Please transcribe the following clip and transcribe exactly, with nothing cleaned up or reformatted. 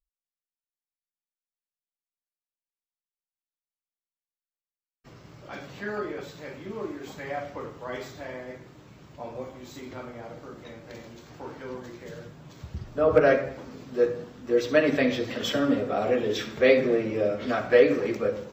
I'm curious, have you or your staff put a price tag on what you see coming out of her campaign for Hillary Care? No, but I, that there's many things that concern me about it. It's vaguely, uh, not vaguely, but